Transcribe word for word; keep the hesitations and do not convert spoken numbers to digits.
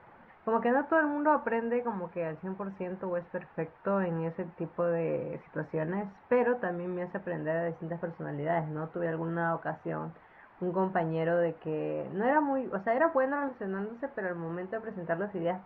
Como que no todo el mundo aprende como que al cien por ciento o es perfecto en ese tipo de situaciones, pero también me hace aprender a distintas personalidades, ¿no? Tuve alguna ocasión un compañero de que no era muy, o sea, era bueno relacionándose, pero al momento de presentar las ideas